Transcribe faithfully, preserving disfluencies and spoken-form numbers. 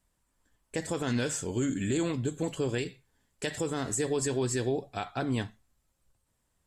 quatre-vingt-neuf rue Léon Depontreret, quatre-vingts, zéro zéro zéro à Amiens